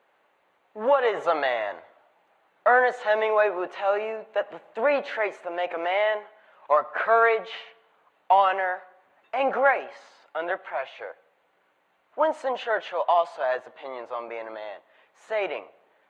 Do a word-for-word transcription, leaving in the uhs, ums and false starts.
What is a man? Ernest Hemingway would tell you that the three traits that make a man are courage, honor, and grace under pressure. Winston Churchill also has opinions on being a man, stating,